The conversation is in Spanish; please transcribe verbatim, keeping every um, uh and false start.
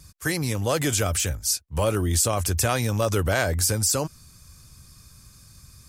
premium luggage options, buttery soft Italian leather bags, and so